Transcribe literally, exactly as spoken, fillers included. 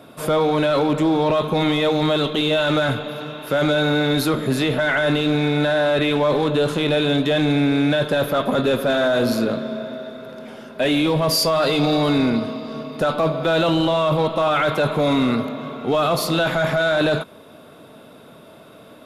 توفون أجوركم يوم القيامة فمن زحزح عن النار وأدخل الجنة فقد فاز. أيها الصائمون، تقبل الله طاعتكم وأصلح حالكم.